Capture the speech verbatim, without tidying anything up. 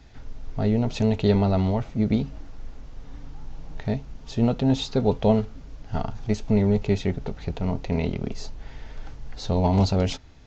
hay una opción aquí llamada Morph U V. Okay. Si no tienes este botón uh, disponible, quiere decir que tu objeto no tiene U Vs. So vamos a ver